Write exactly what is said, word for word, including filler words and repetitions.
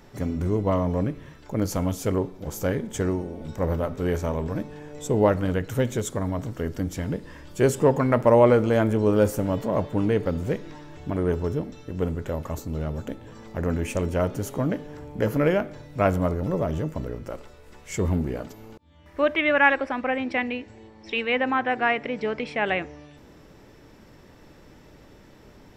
దిగువ భాగంలోని కొన్ని సమస్యలు వస్తాయి చెడు ప్రభావ ప్రదేశాలలోని. సో వాటిని రెక్టిఫై చేసుకోవడం మాత్రం ప్రయత్నం చేయండి. చేసుకోకుండా పర్వాలేదులే అని చెప్పి వదిలేస్తే మాత్రం ఆ పుండే పెద్దది మనకు రేపు ఇబ్బంది పెట్టే అవకాశం ఉంది. కాబట్టి అటువంటి విషయాలు జాగ్రత్త తీసుకోండి. డెఫినెట్గా రాజమార్గంలో రాజ్యం పొందగలుగుతారు. శుభం వ్యాధి. పూర్తి వివరాలకు సంప్రదించండి శ్రీ వేదమాత గాయత్రి జ్యోతిష్యాలయం.